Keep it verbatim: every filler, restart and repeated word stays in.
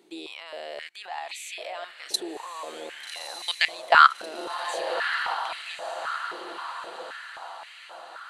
di, eh, diversi e anche su um, modalità uh, sicuramente più